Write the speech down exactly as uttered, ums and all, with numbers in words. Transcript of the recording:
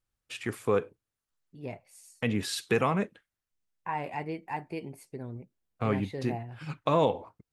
your foot Yes. and you spit on it? I I did I didn't spit on it, Oh, and I you should did. have. Oh,